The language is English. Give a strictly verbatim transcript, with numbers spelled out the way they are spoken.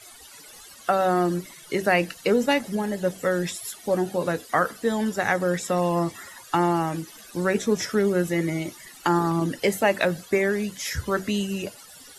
Um, it's like, it was like one of the first quote unquote like art films I ever saw. Um, Rachel True is in it. Um, it's like a very trippy